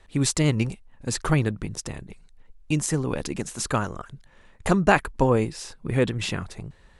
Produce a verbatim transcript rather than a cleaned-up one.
He was standing, as Crane had been standing, in silhouette against the skyline. "Come back, boys!" we heard him shouting.